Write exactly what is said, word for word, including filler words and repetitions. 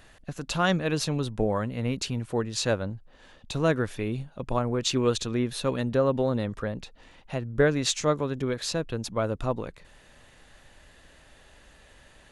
At the time Edison was born, in eighteen forty-seven, telegraphy, upon which he was to leave so indelible an imprint, had barely struggled into acceptance by the public.